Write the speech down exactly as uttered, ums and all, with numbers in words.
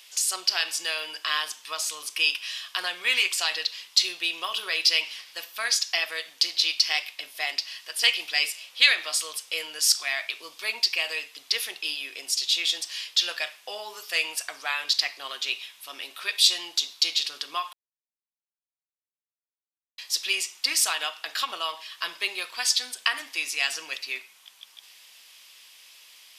sometimes known as Brussels Geek, and I'm really excited to be moderating the first ever Digitech event that's taking place here in Brussels in the Square. It will bring together the different E U institutions to look at all the things around technology, from encryption to digital democracy. So please do sign up and come along and bring your questions and enthusiasm with you.